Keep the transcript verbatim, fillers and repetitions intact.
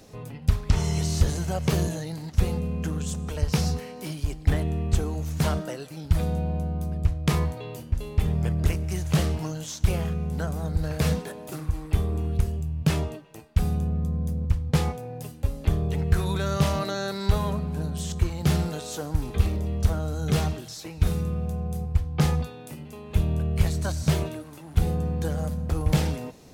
Jeg sidder ved en vinduesplads i et nattog fra Berlin, med blikket vendt mod stjernerne derude. Den gulende måne skinner som glitret appelsin, og kaster silhuetter på min